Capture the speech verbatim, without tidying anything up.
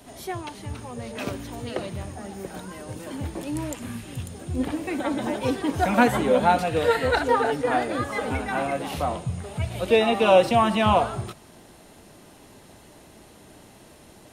像吗？先后那个从你回家带入的没有没有，因为刚开始有他那个有有音拍的，他他去报。哦，对，那个先王先后。